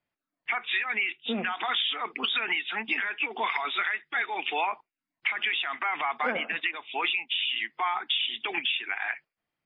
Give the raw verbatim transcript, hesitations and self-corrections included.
他只要你哪怕设不设，你曾经还做过好事，还拜过佛，他就想办法把你的这个佛性启发启动起来。